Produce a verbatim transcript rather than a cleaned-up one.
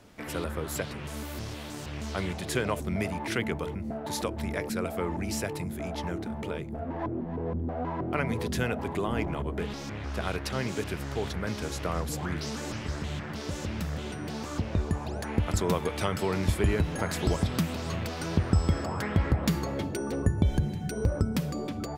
X L F O settings. I'm going to turn off the MIDI trigger button to stop the X L F O resetting for each note I play. And I'm going to turn up the glide knob a bit to add a tiny bit of portamento style smoothing. That's all I've got time for in this video. Thanks for watching.